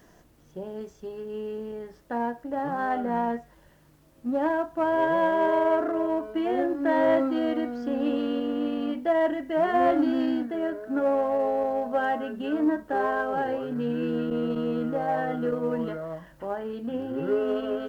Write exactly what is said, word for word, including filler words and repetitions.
Sėsista kelias, neparūpinta dirbsiai, darbelį tik nuvarginta, oi lėlė, liulė, oi lėlė.